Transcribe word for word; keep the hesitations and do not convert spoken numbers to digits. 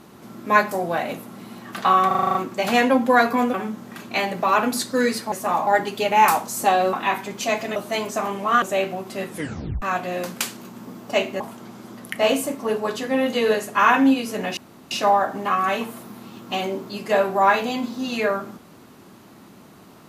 microwave. Um, the handle broke on them, and the bottom screws were hard to get out. So after checking the things online, I was able to figure out how to take this. Basically, what you're going to do is I'm using a sharp knife, and you go right in here